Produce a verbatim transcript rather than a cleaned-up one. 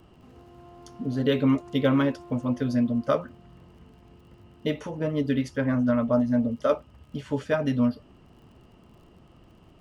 Vous allez également être confronté aux indomptables. Et pour gagner de l'expérience dans la barre des indomptables, il faut faire des donjons.